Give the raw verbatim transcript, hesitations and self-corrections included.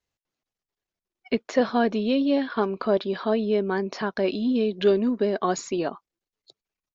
اتحادیه همکاریهای منطقه‌ای جنوب آسیا